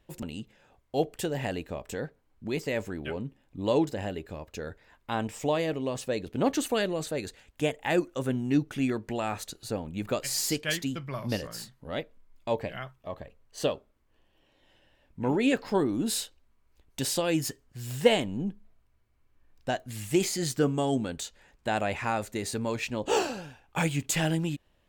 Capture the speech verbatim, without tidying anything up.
money up to the helicopter with everyone, yep. load the helicopter, and fly out of Las Vegas. But not just fly out of Las Vegas, get out of a nuclear blast zone. You've got Escape sixty minutes, zone. Right? Okay, yeah. okay. So, Maria Cruz decides then that this is the moment that I have this emotional, are you telling me